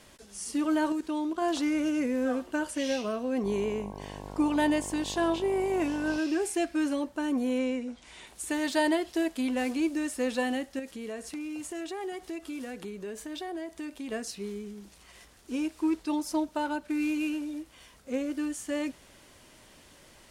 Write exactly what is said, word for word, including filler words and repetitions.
Sur la route ombragée par ces verts marronniers, court l'ânesse chargée de ses pesants paniers. C'est Jeannette qui la guide, c'est Jeannette qui la suit, c'est Jeannette qui la guide, c'est Jeannette qui la suit. Écoutons son parapluie et de ses